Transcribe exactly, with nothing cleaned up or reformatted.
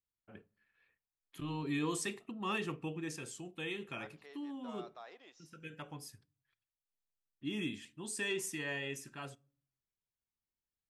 Tu, e eu sei que tu manja um pouco desse assunto aí, cara. O que que Aquele da, tu da tá Iris? sabendo que tá acontecendo? Iris, não sei se é esse caso.